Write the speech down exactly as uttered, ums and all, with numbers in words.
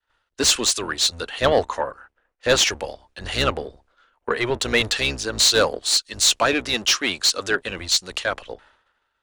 This was the reason that Hamilcar, Hasdrubal, and Hannibal were able to maintain themselves in spite of the intrigues of their enemies in the capital.